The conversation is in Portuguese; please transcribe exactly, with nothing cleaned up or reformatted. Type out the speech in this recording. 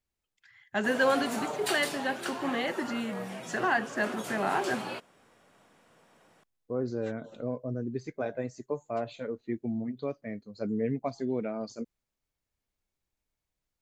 Às vezes eu ando de bicicleta e já fico com medo de, sei lá, de ser atropelada. Pois é, eu andando de bicicleta em ciclofaixa, eu fico muito atento, sabe? Mesmo com a segurança,